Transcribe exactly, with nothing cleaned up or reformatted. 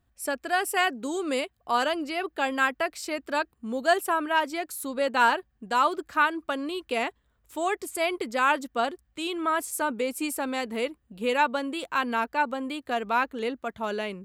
सत्रह सए दू मे औरंगजेब कर्नाटक क्षेत्रक मुगल साम्राज्यक सुबेदार Daud Khan पन्नीकेँ fort Saint George पर तीन माससँ बेसी समय धरि घेराबन्दी आ नाकाबन्दी करबाक लेल पठौलनि।